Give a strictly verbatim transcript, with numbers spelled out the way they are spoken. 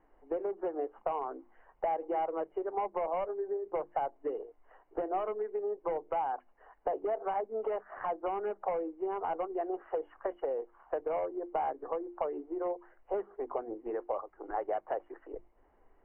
دل زمستان در گرمسیر ما بهار رو میبینید با سبزه، زنا رو میبینید با برف و یه رنگ خزان پاییزی هم الان، یعنی خشخش صدای برگ‌های پاییزی رو حس میکنید زیر پاهاتون اگر تشریفیه.